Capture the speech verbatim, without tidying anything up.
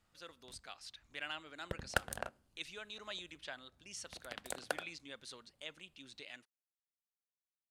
of those cast. मेरा नाम है विनम्र Kasar. If you are new to my YouTube channel, please subscribe because we release new episodes every Tuesday and